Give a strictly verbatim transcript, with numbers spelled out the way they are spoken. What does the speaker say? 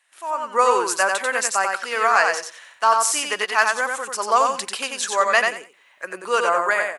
Fawn Rose, thou turnest thy clear eyes, thou'lt see that it has reference alone to kings who are many, and the good are rare.